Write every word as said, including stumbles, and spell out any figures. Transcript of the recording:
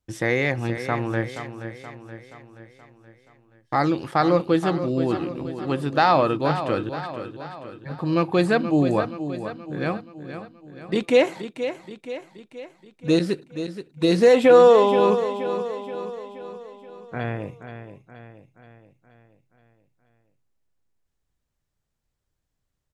Isso aí é ruim dessa mulher. Fala, fala uma coisa boa, uma coisa da hora, gostosa. É comer uma coisa boa, entendeu? De quê? Dese, dese, desejou. É.